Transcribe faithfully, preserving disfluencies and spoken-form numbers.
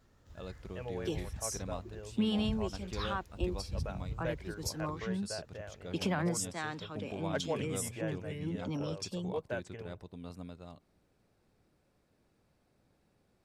gifts, meaning we can tap into other people's emotions. We can understand how the energy is in the room in a meeting.